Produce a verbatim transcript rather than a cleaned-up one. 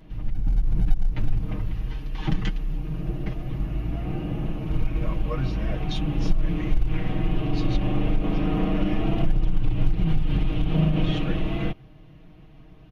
What is that? Maybe this is straight.